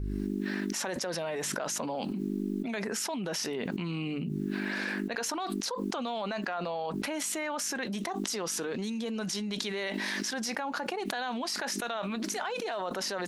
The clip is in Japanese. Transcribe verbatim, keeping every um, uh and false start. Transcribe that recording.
されちゃうじゃないですか。そのなんか損だし、うん、なんかそのちょっとのなんかあの訂正をする、リタッチをする人間の人力でそれ時間をかけれたら、もしかしたら別にアイディアは私は別